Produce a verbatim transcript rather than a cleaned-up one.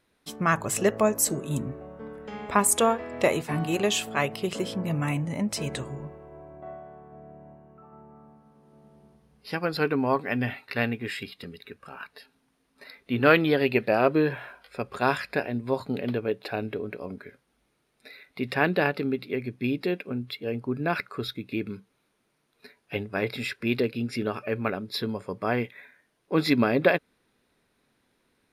Markus Lippold zu ihnen, Pastor der evangelisch-freikirchlichen Gemeinde in Teterow. Ich habe uns heute Morgen eine kleine Geschichte mitgebracht. Die neunjährige Bärbel verbrachte ein Wochenende bei Tante und Onkel. Die Tante hatte mit ihr gebetet und ihr einen Gute-Nacht-Kuss gegeben. Ein Weilchen später ging sie noch einmal am Zimmer vorbei und sie meinte,